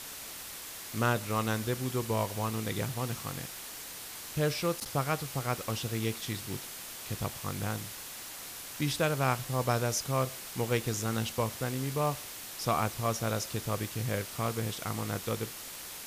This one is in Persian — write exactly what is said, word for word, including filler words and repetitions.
مد راننده بود و باغبان و نگهبان خانه. هرشوتس فقط و فقط عاشق یک چیز بود، کتاب خواندن. بیشتر وقتها بعد از کار، موقعی که زنش بافتنی می‌بافت، ساعتها سر از کتابی که هرکار بهش امانت داده